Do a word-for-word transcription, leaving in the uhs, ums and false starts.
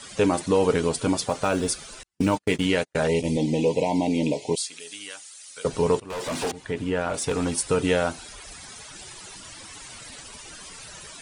temas lóbregos, temas fatales. No quería caer en el melodrama ni en la cursilería, pero por otro lado tampoco quería hacer una historia